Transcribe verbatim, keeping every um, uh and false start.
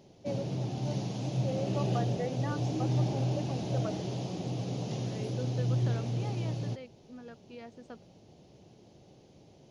तो बच गई ना, बस वो कूदते कूदते बच गई। अरे तो तेरे को शर्म नहीं आई ऐसे देख, मतलब कि ऐसे सब